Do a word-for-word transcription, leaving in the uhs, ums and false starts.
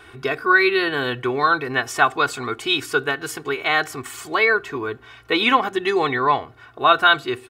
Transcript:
decorated and adorned in that southwestern motif, so that just simply adds some flair to it that you don't have to do on your own. A lot of times if